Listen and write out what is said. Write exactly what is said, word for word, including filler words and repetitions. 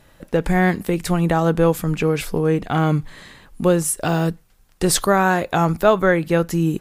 The apparent fake twenty dollar bill from George Floyd um, was uh, described, um, felt very guilty